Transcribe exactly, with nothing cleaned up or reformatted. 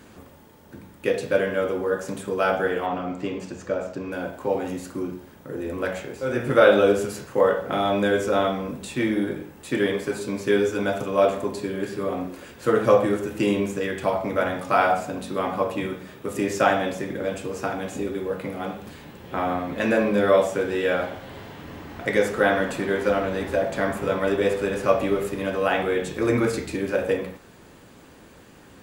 get to better know the works and to elaborate on um, themes discussed in the cours majuscule or the lectures. So they provide loads of support. Um, there's um, two tutoring systems here. There's the methodological tutors who um, sort of help you with the themes that you're talking about in class and to um, help you with the assignments, the eventual assignments that you'll be working on. Um, and then there are also the, uh, I guess, grammar tutors. I don't know the exact term for them, where they basically just help you with, you know, the language, linguistic tutors, I think.